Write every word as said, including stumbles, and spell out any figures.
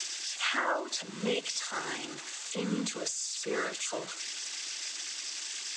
how to make time into a spiritual